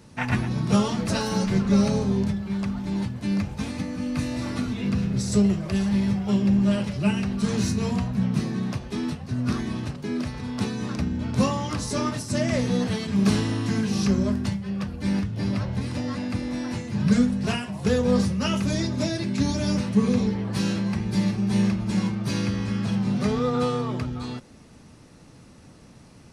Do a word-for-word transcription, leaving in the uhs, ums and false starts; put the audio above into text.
Long time ago, so many more that like to snow. Born so sad and went too short. Looked like there was nothing that he couldn't prove.